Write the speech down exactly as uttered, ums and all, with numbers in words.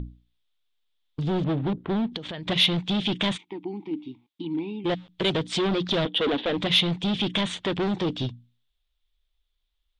w w w punto fantascientificast punto it. Email redazione chiocciola fantascientificast punto it.